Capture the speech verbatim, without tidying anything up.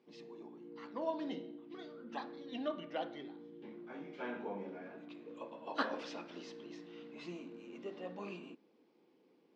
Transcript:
You see what you're doing? No, I mean, you not be drug dealer. Are you trying to call me a liar? Okay. Officer, please, please. You see, the, the boy.